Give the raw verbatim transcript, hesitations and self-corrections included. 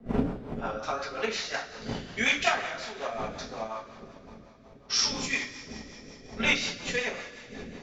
呃它的这个类型。由于占元素的这个数据类型确定，